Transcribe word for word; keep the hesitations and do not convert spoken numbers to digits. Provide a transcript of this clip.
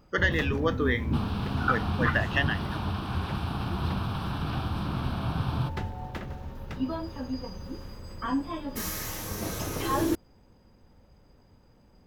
ก็ได้เรียนรู้ว่าตัวเองเคยเคยแตกแค่ไหน이번 경기장은 암사역입니다. 다음